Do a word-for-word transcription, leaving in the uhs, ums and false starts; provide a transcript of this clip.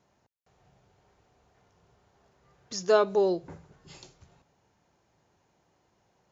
пиздабол